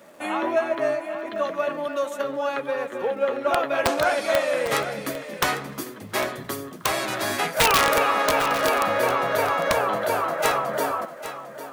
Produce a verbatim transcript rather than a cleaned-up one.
Y todo el mundo se mueve con el Lover Reggae.